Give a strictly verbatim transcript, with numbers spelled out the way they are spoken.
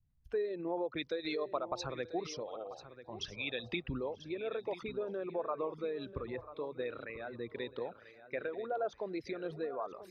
Este nuevo criterio para pasar de curso o conseguir el título viene recogido en el borrador del proyecto de Real Decreto que regula las condiciones de evaluación